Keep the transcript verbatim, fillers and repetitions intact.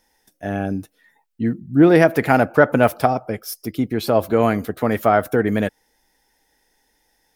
And you really have to kind of prep enough topics to keep yourself going for twenty-five, thirty minutes.